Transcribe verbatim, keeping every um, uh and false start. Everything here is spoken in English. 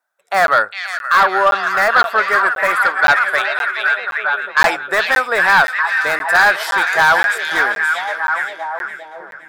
Ever. I will never forget the taste of that thing. I definitely have the entire Chicago experience.